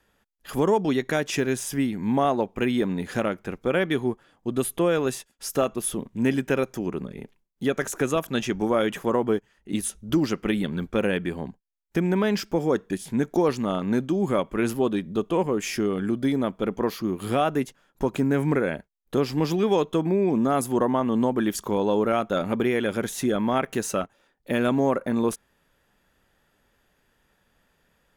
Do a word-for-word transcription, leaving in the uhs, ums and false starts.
Хворобу, яка через свій малоприємний характер перебігу удостоїлась статусу нелітературної. Я так сказав, наче бувають хвороби із дуже приємним перебігом. Тим не менш, погодьтесь, не кожна недуга призводить до того, що людина, перепрошую, гадить, поки не вмре. Тож, можливо, тому назву роману Нобелівського лауреата Габріеля Гарсія Маркеса «El amor en los